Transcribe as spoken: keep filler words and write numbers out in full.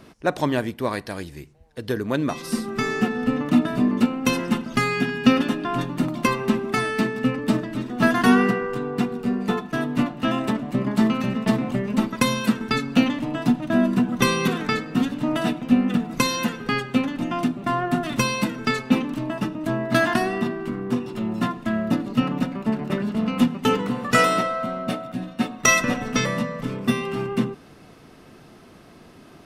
La première victoire est arrivée, dès le mois de mars.